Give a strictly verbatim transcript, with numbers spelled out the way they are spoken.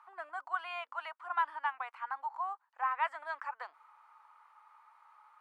नोंनो गले गले फोरमान होनांबाय थानांगौखौ रागा जोंनो ओंखारदों।